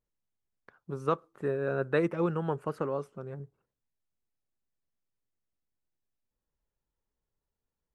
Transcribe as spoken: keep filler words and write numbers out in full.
بالظبط، انا اتضايقت قوي ان هم انفصلوا اصلا يعني.